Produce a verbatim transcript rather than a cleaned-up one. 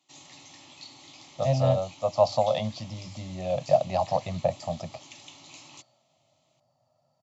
Dat, en, uh, dat was al eentje die, die, uh, ja, die had wel impact, vond ik.